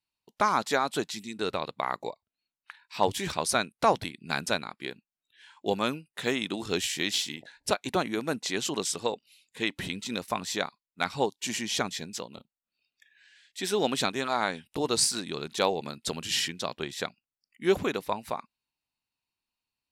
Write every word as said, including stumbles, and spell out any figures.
大家最津津乐道的八卦。好聚好散到底难在哪边？我们可以如何学习在一段缘分结束的时候可以平静的放下，然后继续向前走呢？其实我们想恋爱多的是有人教我们怎么去寻找对象，约会的方法。